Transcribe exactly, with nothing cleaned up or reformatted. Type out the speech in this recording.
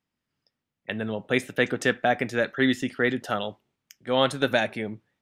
And then we'll place the Phaco tip back into that previously created tunnel, go onto the vacuum,